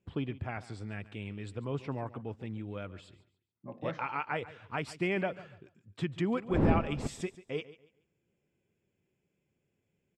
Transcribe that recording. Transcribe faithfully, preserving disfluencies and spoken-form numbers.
completed passes in that game is the most remarkable thing you will ever see. No question. I, I, I stand up to do it without a, a